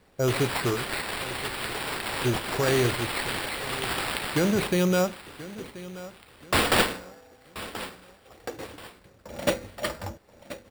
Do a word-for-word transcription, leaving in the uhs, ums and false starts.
as a church, is pray as a church. Do you understand that? Do you understand that?